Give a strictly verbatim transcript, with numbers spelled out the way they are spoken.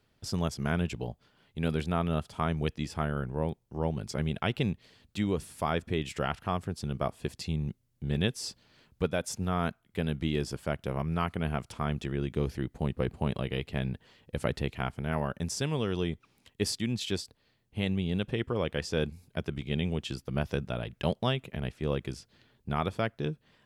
less and less manageable. You know, there's not enough time with these higher enroll- enrollments. I mean, I can do a five-page draft conference in about fifteen minutes, but that's not going to be as effective. I'm not going to have time to really go through point by point like I can if I take half an hour. And similarly, if students just hand me in a paper, like I said at the beginning, which is the method that I don't like and I feel like is not effective,